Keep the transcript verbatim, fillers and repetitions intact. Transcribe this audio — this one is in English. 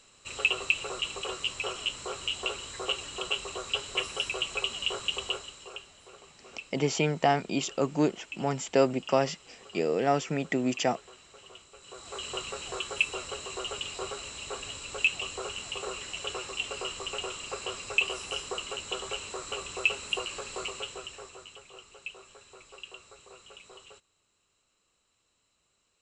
At the same time it's A good monster because IT allows me to reach out.